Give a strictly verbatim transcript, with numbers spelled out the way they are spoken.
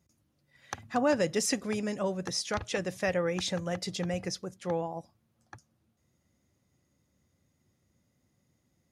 However, disagreement over the structure of the federation led to Jamaica's withdrawal.